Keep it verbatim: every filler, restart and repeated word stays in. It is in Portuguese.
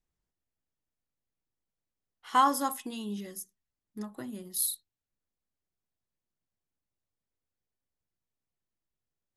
House of Ninjas. Não conheço.